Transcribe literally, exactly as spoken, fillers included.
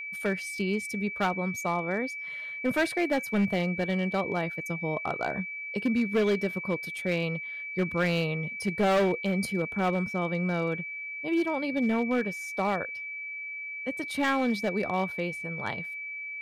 firsties to be problem solvers. In first grade, that's one thing, but in adult life, it's a whole other. It can be really difficult to train your brain to go into a problem-solving mode. Maybe you don't even know where to start. It's a challenge that we all face in life.